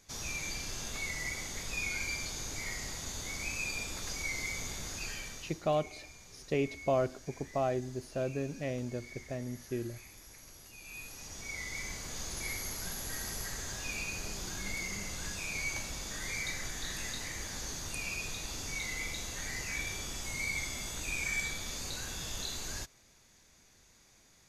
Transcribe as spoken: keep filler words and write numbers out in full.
Chilkat State Park occupies the southern end of the peninsula.